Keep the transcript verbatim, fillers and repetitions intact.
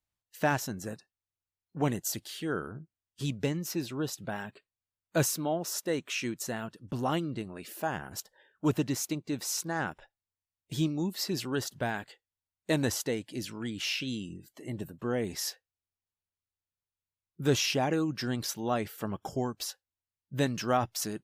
fastens it. When it's secure, he bends his wrist back. A small stake shoots out blindingly fast with a distinctive snap. He moves his wrist back, and the stake is re-sheathed into the brace. The shadow drinks life from a corpse, then drops it